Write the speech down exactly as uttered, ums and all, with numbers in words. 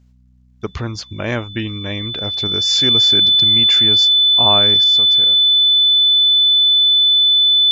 The prince may have been named after the Seleucid Demetrius I Soter.